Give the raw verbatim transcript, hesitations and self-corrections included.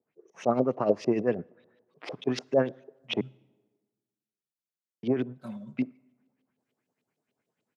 Sana da tavsiye ederim. Futuristler Tamam.